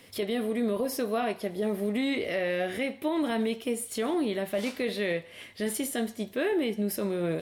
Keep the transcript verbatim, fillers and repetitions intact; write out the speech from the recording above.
qui a bien voulu me recevoir et qui a bien voulu euh, répondre à mes questions. Il a fallu que je, j'insiste un petit peu, mais nous sommes